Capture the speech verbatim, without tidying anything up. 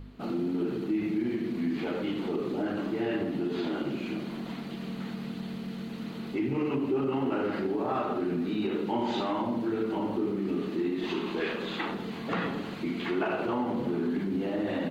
Début du chapitre vingtième de Saint Jean. Et nous nous donnons la joie de lire ensemble, en communauté, ce texte éclatant de lumière